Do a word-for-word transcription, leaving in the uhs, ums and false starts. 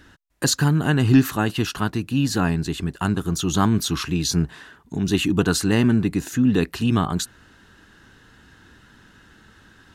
Es kann eine hilfreiche Strategie sein, sich mit anderen zusammenzuschließen, um sich über das lähmende Gefühl der Klimaangst